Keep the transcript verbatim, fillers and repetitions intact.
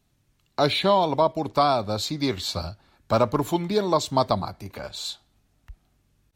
Això el va portar a decidir-se per aprofundir en les matemàtiques.